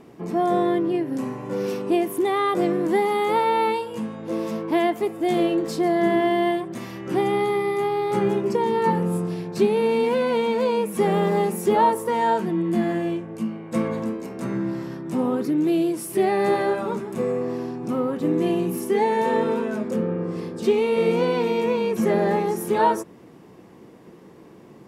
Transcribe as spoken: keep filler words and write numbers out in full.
Upon you, it's not in vain. Everything changes. Jesus, you're still the name. Holding me still, holding me still. Jesus, you're